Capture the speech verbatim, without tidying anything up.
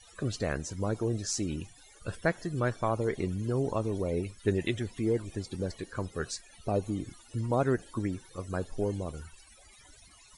circumstance of my going to sea affected my father in no other way than it interfered with his domestic comforts by the immoderate grief of my poor mother.